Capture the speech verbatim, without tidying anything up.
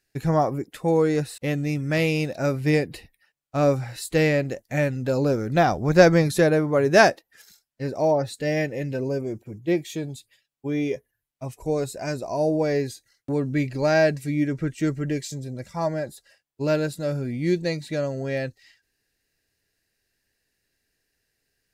to come out victorious in the main event of Stand and Deliver. Now, with that being said, everybody, that is our Stand and Deliver predictions. We, of course, as always, would be glad for you to put your predictions in the comments. Let us know who you think's going to win.